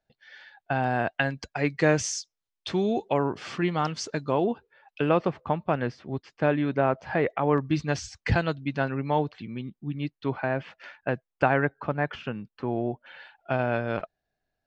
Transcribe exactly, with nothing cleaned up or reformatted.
Uh, and I guess two or three months ago, a lot of companies would tell you that, hey, our business cannot be done remotely. We, we need to have a direct connection to uh,